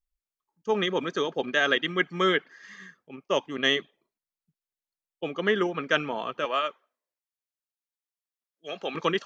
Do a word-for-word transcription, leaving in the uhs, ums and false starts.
ช่วงนี้ผมรู้สึกว่าผมได้อะไรที่มืดๆผมตกอยู่ในผมก็ไม่รู้เหมือนกันหมอแต่ว่าผมว่าผมเป็นคนที่